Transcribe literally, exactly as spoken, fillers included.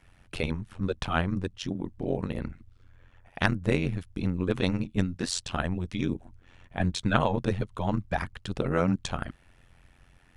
came from the time that you were born in, and they have been living in this time with you, and now they have gone back to their own time.